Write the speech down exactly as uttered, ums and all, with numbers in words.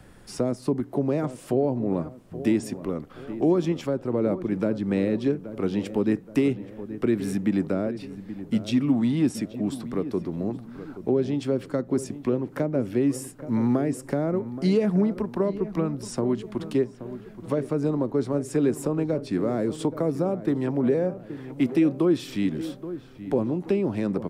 sobre como é a fórmula desse plano. Ou a gente vai trabalhar por idade média, para a gente poder ter previsibilidade e diluir esse custo para todo mundo, ou a gente vai ficar com esse plano cada vez mais caro, e é ruim para o próprio plano de saúde, porque vai fazendo uma coisa chamada seleção negativa. Ah, eu sou casado, tenho minha mulher e tenho dois filhos. Pô, não tenho renda para